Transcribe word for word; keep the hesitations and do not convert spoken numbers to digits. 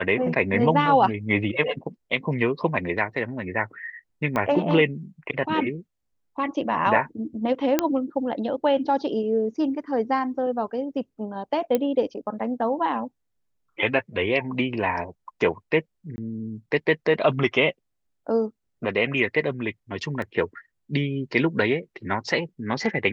ở đấy không người phải người người Mông đâu, Dao à? người người gì em không em không nhớ, không phải người Dao, chắc chắn không phải người Dao, nhưng mà Ê cũng ê, lên cái đợt khoan đấy. khoan chị bảo, Đã. nếu thế không không lại nhỡ quên, cho chị xin cái thời gian rơi vào cái dịp ờ, Tết đấy đi để chị còn đánh dấu vào. Cái đợt đấy em đi là kiểu Tết ừm, Tết Tết Tết âm lịch ấy. Ừ. Đợt đấy em đi là Tết âm lịch, nói chung là kiểu đi cái lúc đấy ấy, thì nó sẽ nó sẽ phải đánh